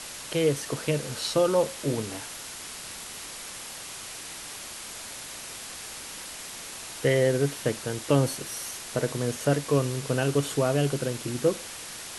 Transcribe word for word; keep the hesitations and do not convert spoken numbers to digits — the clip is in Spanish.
que escoger solo una. Perfecto, entonces, para comenzar con, con algo suave, algo tranquilito,